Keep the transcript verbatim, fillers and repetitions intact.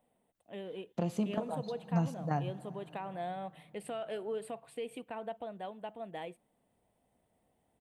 Eu, Para cima e para eu não sou baixo, boa de na carro, não. cidade. Eu não sou boa de carro, não. Eu só, eu, eu só sei se o carro dá pra andar ou não dá pra andar.